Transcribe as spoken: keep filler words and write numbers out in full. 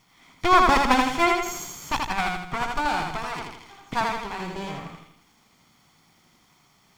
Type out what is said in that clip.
No, but my friend's uh, brother died paragliding.